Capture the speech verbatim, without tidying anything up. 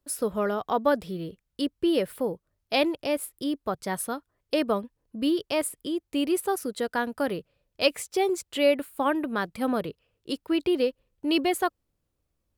ଷୋହଳ ଅବଧିରେ EPFO NSE ପଚାଶ ଏବଂ ବିଏସ୍ଇ ତିରିଶ ସୂଚକାଙ୍କରେ ଏକ୍ସଚେଞ୍ଜ ଟ୍ରେଡ୍ ଫଣ୍ଡ ମାଧ୍ୟମରେ ଇକ୍ୱିଟିରେ ନିବେଶ